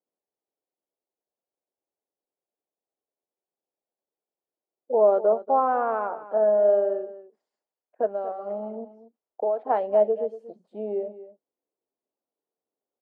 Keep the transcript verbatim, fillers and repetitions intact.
我的话，呃，可能国产应该就是喜剧。